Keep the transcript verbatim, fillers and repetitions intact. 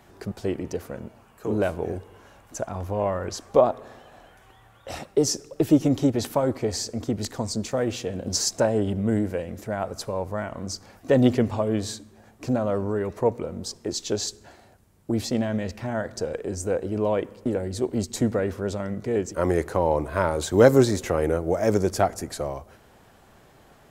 completely different cool. level yeah. to Alvarez. But it's, if he can keep his focus and keep his concentration and stay moving throughout the twelve rounds, then he can pose Canelo real problems. It's just, we've seen Amir's character is that he like, you know, he's, he's too brave for his own good. Amir Khan has, whoever is his trainer, whatever the tactics are,